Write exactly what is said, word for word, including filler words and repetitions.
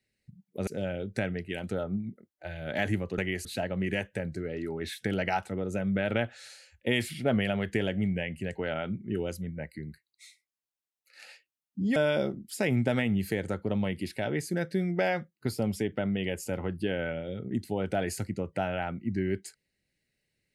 az termék iránt olyan elhivatott egészség, ami rettentően jó, és tényleg átragad az emberre, és remélem, hogy tényleg mindenkinek olyan jó ez, mint nekünk. Ja, szerintem ennyi fért akkor a mai kis kávészünetünkbe. Köszönöm szépen még egyszer, hogy itt voltál és szakítottál rám időt.